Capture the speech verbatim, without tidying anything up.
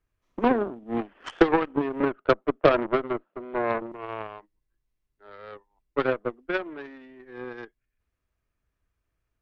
Ну, сьогодні низка питань винесено на порядок денний.